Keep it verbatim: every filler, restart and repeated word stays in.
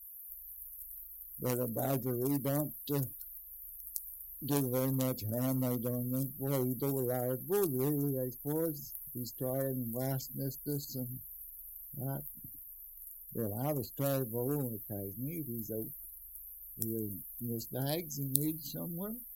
But a battery don't uh, do very much harm, I don't think. Well, he do a lot of good, really, I suppose. He's trying lastness this and that. They'll have us try for home occasionally if he's out with the stags he needs somewhere.